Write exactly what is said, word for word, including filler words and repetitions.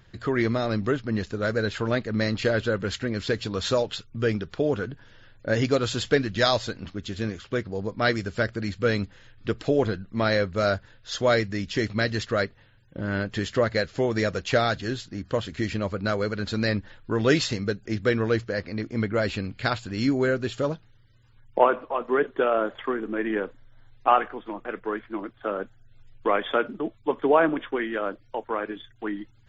The Courier Mail in Brisbane yesterday about a Sri Lankan man charged over a string of sexual assaults being deported. Uh, he got a suspended jail sentence, which is inexplicable, but maybe the fact that he's being deported may have uh, swayed the Chief Magistrate uh, to strike out four of the other charges. The prosecution offered no evidence and then released him, but he's been released back into immigration custody. Are you aware of this fella? I've, I've read uh, through the media articles and I've had a briefing on it, uh, Ray. So, look, the way in which we uh, operate is we